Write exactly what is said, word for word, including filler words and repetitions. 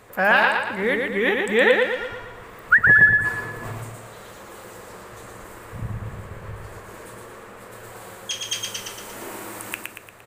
Ah, good, good, good.